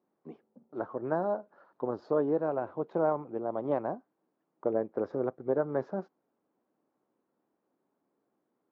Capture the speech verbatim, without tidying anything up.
La jornada comenzó ayer a las ocho de la mañana con la instalación de las primeras mesas.